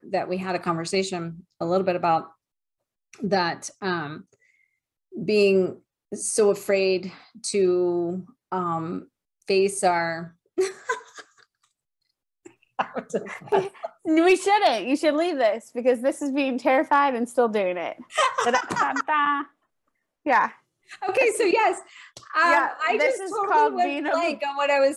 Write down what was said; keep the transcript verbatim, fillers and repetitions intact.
that we had a conversation a little bit about that, um, being so afraid to um, face our. We shouldn't. You should leave this because this is being terrified and still doing it. Yeah. Okay, so yes, um, yeah, I this just is totally went blank on what I was